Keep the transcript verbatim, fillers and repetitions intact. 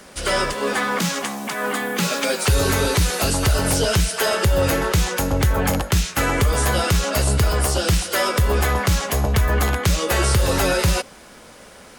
С тобой я хотел бы остаться с тобой, просто остаться с тобой.